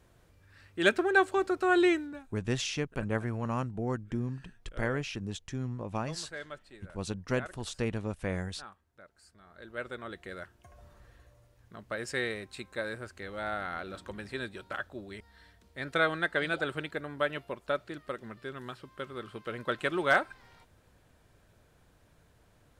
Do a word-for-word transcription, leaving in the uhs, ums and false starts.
Y le tomó una foto toda linda. Were this ship and everyone on board doomed to perish in this tomb of ice? It was a dreadful state of affairs. No, Darks, no. El verde no le queda. No, parece chica de esas que va a las convenciones de otaku, güey. Entra a una cabina telefónica en un baño portátil para convertirse en el más super del super. ¿En cualquier lugar?